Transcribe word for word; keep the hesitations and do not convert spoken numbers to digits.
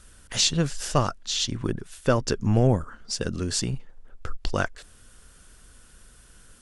"I should have thought she would have felt it more," said Lucy, perplexed.